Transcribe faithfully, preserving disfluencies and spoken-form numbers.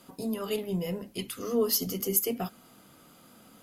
Ignoré lui-même et toujours aussi détesté par